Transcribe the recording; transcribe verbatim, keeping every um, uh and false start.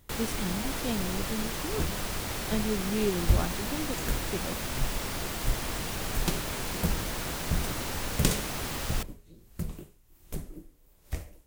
this kind of thing within the group, and you really wanted them to succeed.